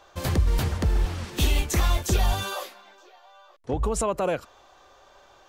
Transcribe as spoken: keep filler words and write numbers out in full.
Pour commencer à battre.